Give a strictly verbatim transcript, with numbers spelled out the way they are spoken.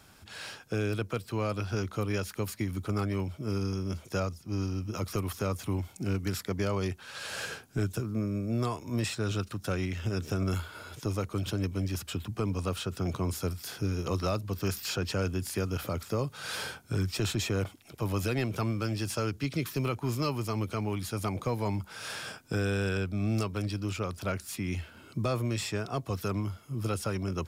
Repertuar Kory Jackowskiej w wykonaniu teatr, aktorów Teatru Bielska-Białej. No, myślę, że tutaj ten, to zakończenie będzie z przytupem, bo zawsze ten koncert od lat, bo to jest trzecia edycja de facto, cieszy się powodzeniem. Tam będzie cały piknik. W tym roku znowu zamykamy ulicę Zamkową. No, będzie dużo atrakcji. Bawmy się, a potem wracajmy do